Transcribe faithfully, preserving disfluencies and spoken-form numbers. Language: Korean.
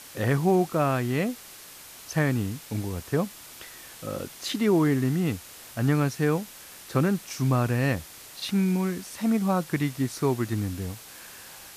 애호가의 사연이 온 것 같아요. 어, 칠이오일 님이 안녕하세요. 저는 주말에 식물 세밀화 그리기 수업을 듣는데요.